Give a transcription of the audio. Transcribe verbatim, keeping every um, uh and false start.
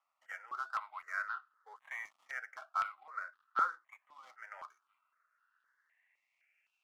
llanura camboyana posee cerca algunas altitudes menores.